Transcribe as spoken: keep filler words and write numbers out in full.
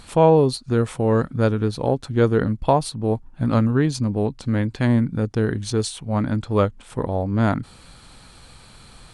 follows, therefore, that it is altogether impossible and unreasonable to maintain that there exists one intellect for all men.